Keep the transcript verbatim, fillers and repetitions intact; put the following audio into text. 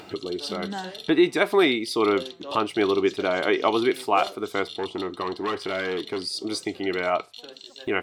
at least. So. No. But it definitely sort of punched me a little bit today. I, I was a bit flat for the first portion of going to work today because I'm just thinking about, you know,